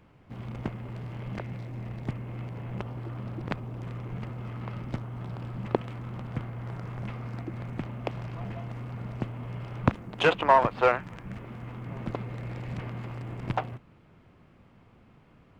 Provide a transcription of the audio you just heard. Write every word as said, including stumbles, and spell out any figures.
Just a moment, sir.